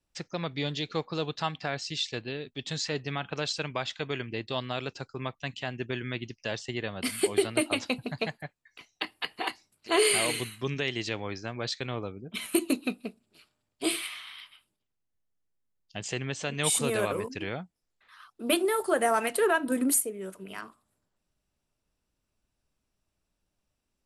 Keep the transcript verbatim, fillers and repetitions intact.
Tıklama bir önceki okula bu tam tersi işledi. Bütün sevdiğim arkadaşlarım başka bölümdeydi. Onlarla takılmaktan kendi bölümüme gidip derse giremedim. O yüzden de kaldım. Ya, o, bu- bunu da eleyeceğim o yüzden. Başka ne olabilir? Yani seni mesela ne okula devam Düşünüyorum. ettiriyor? Beni ne okula devam ettiriyor? Ben bölümü seviyorum ya.